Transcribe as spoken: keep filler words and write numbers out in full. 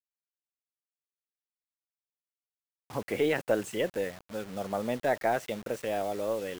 Ok, hasta el siete. Normalmente acá siempre se ha evaluado del